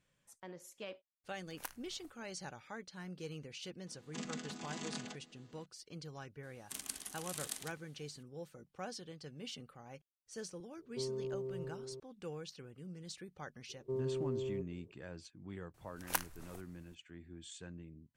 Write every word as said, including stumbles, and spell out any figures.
and escape. Finally, Mission Cry has had a hard time getting their shipments of repurposed Bibles and Christian books into Liberia. However, Reverend Jason Wolford, president of Mission Cry, says the Lord recently opened gospel doors through a new ministry partnership. This one's unique as we are partnering with another ministry who's sending